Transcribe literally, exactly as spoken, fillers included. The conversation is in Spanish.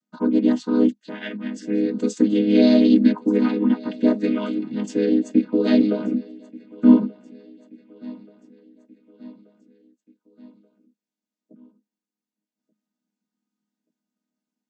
Podría solo distraerme, si entonces llegué y me jugué algunas partidas de LOL, no sé si jugáis LOL, no.